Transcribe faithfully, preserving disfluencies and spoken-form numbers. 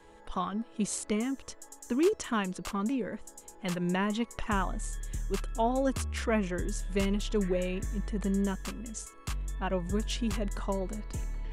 Upon he stamped three times upon the earth, and the magic palace, with all its treasures, vanished away into the nothingness out of which he had called it.